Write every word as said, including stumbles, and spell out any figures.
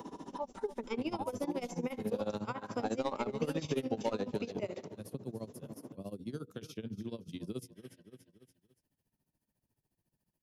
Oh, perfect. I knew a person who estimated votes art I don't, I'm already playing Mobile Legends. That's what the world says. Well, you're a Christian. You love Jesus.